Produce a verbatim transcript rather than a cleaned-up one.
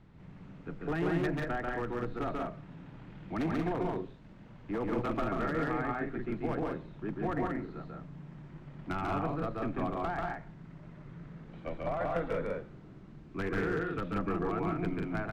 The plane heads back towards the sub. When he's close, he opens up in a very high frequency voice, reporting to the sub. Now the sub can talk back. So far, so good. Later, sub number one can pass